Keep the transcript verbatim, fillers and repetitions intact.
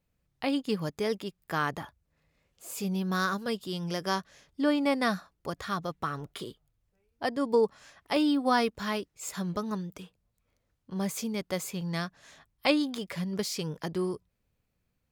ꯑꯩꯒꯤ ꯍꯣꯇꯦꯜꯒꯤ ꯀꯥꯗ ꯁꯤꯅꯦꯃꯥ ꯑꯃ ꯌꯦꯡꯂꯒ ꯂꯣꯏꯅꯅ ꯄꯣꯊꯥꯕ ꯄꯥꯝꯈꯤ, ꯑꯗꯨꯕꯨ ꯑꯩ ꯋꯥꯏ ꯐꯥꯏ ꯁꯝꯕ ꯉꯝꯗꯦ, ꯃꯁꯤꯅ ꯇꯁꯦꯡꯅ ꯑꯩꯒꯤ ꯈꯟꯕꯁꯤꯡ ꯑꯗꯨ